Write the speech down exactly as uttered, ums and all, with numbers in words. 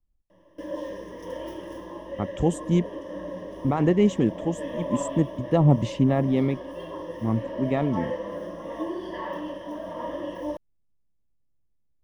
Ha, tost deyip ben de değişmedi. Tost deyip üstüne bir daha bir şeyler yemek mantıklı gelmiyor.